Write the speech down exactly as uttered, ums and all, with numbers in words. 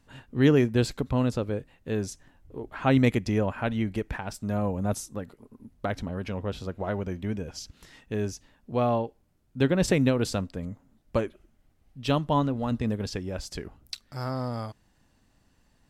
really there's components of it is how you make a deal. How do you get past no? And that's like back to my original question is like, why would they do this? Is, well, they're going to say no to something, but jump on the one thing they're going to say yes to. Oh.